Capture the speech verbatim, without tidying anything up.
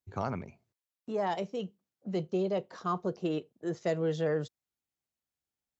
economy. Yeah, I think the data complicate the Federal Reserve's